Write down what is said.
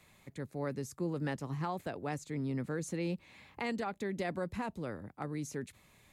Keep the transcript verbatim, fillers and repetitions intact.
Director for the School of Mental Health at Western University, and Doctor Deborah Pepler, a research